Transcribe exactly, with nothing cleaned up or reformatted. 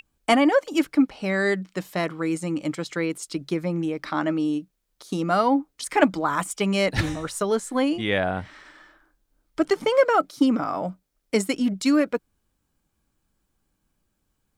And I know that you've compared the Fed raising interest rates to giving the economy chemo, just kind of blasting it mercilessly. Yeah. But the thing about chemo is that you do it because